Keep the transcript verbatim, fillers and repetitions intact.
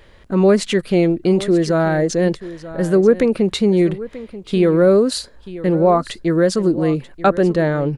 A moisture came into his eyes, and as the whipping continued, he arose and walked irresolutely up and down,